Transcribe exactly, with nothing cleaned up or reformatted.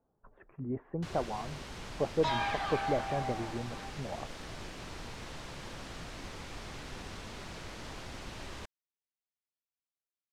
En particulier, Singtawan possède une forte population d'origine chinoise.